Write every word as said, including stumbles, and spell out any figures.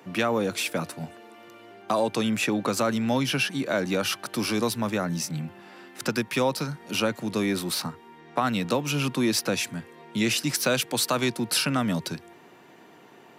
białe jak światło. A oto im się ukazali Mojżesz i Eliasz, którzy rozmawiali z nim. Wtedy Piotr rzekł do Jezusa: Panie, dobrze, że tu jesteśmy. Jeśli chcesz, postawię tu trzy namioty.